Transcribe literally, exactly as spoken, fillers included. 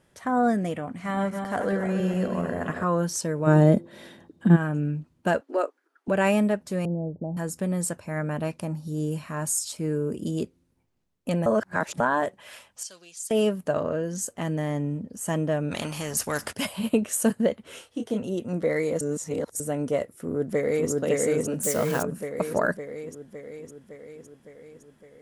tell and they don't have cutlery or at a house or what. Um, but what what I end up doing is my husband is a paramedic and he has to eat in the car lot. So we save those and then send them in his work bag so that he can eat in various places and get food various food, places various, and still have a fork.